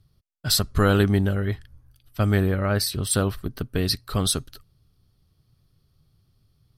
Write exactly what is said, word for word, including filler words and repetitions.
As a preliminary, familiarize yourself with the basic concept.